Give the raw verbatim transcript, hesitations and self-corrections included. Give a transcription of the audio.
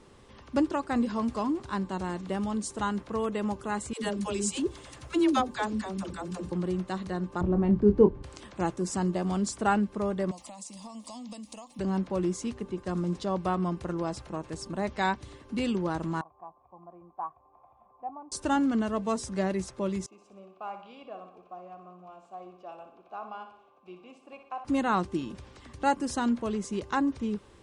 Bentrokan di Hong Kong antara demonstran pro-demokrasi dan polisi menyebabkan kantor-kantor pemerintah dan parlemen tutup. Ratusan demonstran pro-demokrasi Hong Kong bentrok dengan polisi ketika mencoba memperluas protes mereka di luar markas pemerintah. Demonstran menerobos garis polisi Senin pagi dalam upaya menguasai jalan utama di distrik Admiralty. Ratusan polisi anti